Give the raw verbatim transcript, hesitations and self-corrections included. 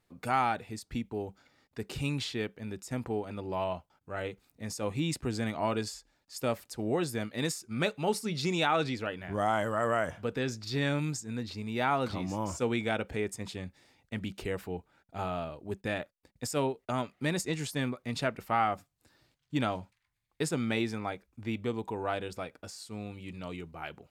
God, his people, the kingship and the temple and the law, right? And so he's presenting all this stuff towards them, and it's me- mostly genealogies right now. Right, right, right. But there's gems in the genealogies. Come on. So we got to pay attention and be careful uh, with that. And so, um, man, it's interesting in chapter five, you know, it's amazing, like, the biblical writers, like, assume you know your Bible.